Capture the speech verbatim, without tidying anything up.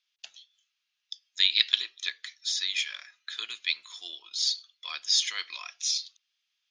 The epileptic seizure could have been caused by the strobe lights.